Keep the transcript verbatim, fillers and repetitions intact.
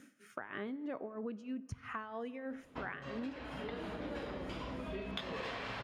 friend, or would you tell your friend